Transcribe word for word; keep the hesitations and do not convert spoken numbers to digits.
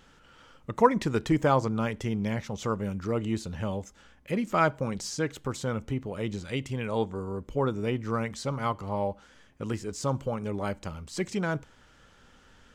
According to the two thousand nineteen National Survey on Drug Use and Health, eighty-five point six percent of people ages eighteen and over reported that they drank some alcohol at least at some point in their lifetime. sixty-nine